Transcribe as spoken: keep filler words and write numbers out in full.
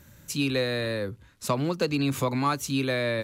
sau multe din informațiile